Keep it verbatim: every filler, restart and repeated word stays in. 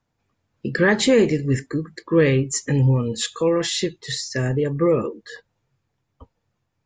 He graduated with good grades and won a scholarship to study abroad.